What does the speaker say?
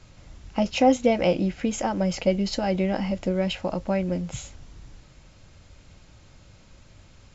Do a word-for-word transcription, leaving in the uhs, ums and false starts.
I trust them and it frees up my schedule so I do not have to rush for appointments